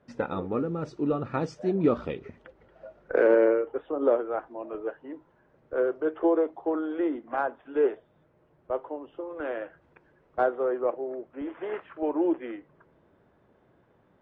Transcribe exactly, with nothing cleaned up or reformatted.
اموال مسئولان هستیم یا خیر؟ بسم الله الرحمن الرحیم. به طور کلی مجلس و کمیسیون قضایی و حقوقی هیچ ورودی